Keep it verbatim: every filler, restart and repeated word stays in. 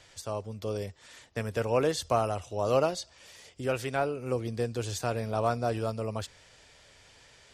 Estaba a punto de, de meter goles para las jugadoras y yo al final lo que intento es estar en la banda ayudando lo más